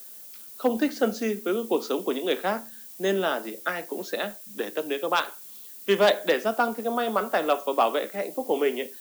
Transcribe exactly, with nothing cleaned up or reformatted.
không thích sân si với cái cuộc sống của những người khác, nên là gì ai cũng sẽ để tâm đến các bạn. Vì vậy, để gia tăng thêm cái may mắn, tài lộc và bảo vệ cái hạnh phúc của mình ấy,